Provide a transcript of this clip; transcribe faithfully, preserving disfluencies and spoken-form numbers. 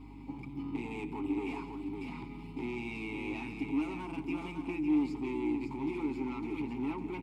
Eh, por idea, por idea. Eh, articulado narrativamente desde, como digo, desde la originalidad, un plan